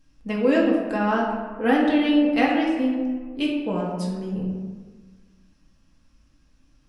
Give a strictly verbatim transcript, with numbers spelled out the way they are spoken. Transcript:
the will of God rendering everything equal to me.